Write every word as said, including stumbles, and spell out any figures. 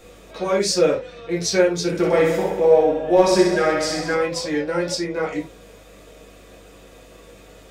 closer in terms of the way football was in nineteen ninety and nineteen ninety.